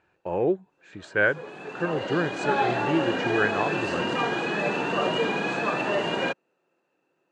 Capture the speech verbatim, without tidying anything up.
Oh, she said. Colonel Durrance certainly knew that you were in Omdurman.